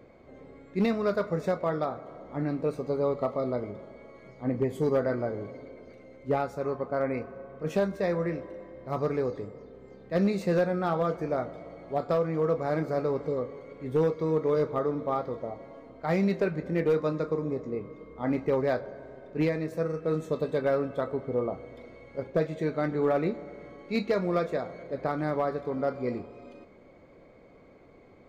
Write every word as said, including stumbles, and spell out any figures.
तिने मुलाचा फडशा पाडला आणि नंतर स्वतःजवळ कापायला लागली आणि भेसूर रडायला लागली। या सर्व प्रकाराने प्रशांतचे आईवडील घाबरले होते। त्यांनी शेजाऱ्यांना आवाज दिला। वातावरण एवढं भयानक झालं होतं की जो तो डोळे फाडून पाहत होता। काहींनी तर भीतीने डोळे बंद करून घेतले आणि तेवढ्यात प्रियाने सर्रकन स्वतःच्या गाळून चाकू फिरवला। रक्ताची चिळकांडी उडाली। ती त्या मुलाच्या त्या तान्ह्याबाच्या तोंडात गेली।